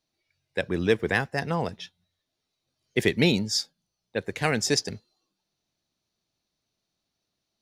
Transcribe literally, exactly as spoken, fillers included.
that we live without that knowledge, if it means that the current system